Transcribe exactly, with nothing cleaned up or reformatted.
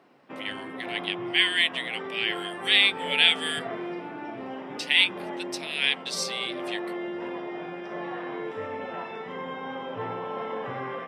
You're gonna get married, you're gonna buy her a ring, whatever. Take the time to see if you're